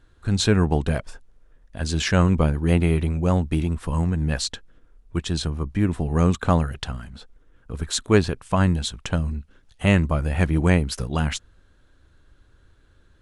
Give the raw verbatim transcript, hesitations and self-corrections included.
considerable depth, as is shown by the radiating well-beating foam and mist, which is of a beautiful rose color at times, of exquisite fineness of tone, and by the heavy waves that lash